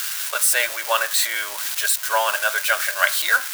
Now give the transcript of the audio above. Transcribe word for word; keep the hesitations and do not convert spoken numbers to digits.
let's say we wanted to just draw in another junction right here.